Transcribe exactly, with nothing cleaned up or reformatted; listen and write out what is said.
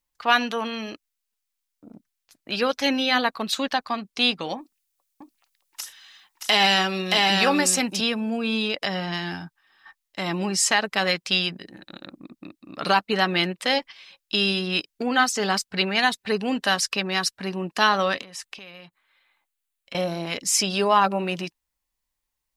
cuando yo tenía la consulta contigo, um, um, yo me sentí muy, uh, uh, muy cerca de ti uh, rápidamente, y una de las primeras preguntas que me has preguntado es que uh, si yo hago meditación